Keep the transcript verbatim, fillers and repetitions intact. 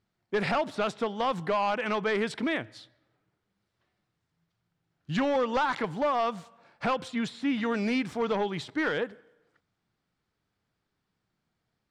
It helps us to love God and obey His commands. Your lack of love helps you see your need for the Holy Spirit.